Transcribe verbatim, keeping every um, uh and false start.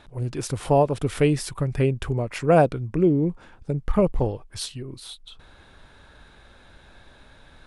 When it is the fault of the face to contain too much red and blue, then purple is used.